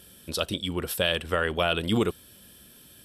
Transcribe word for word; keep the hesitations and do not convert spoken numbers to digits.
I think you would have fared very well, and you would have